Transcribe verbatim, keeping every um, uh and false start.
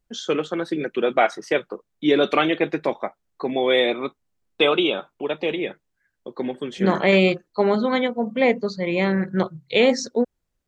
solo son asignaturas base, ¿cierto? Y el otro año que te toca, como ver teoría, pura teoría, o cómo No, funciona. eh, como es un año completo, serían, no, es un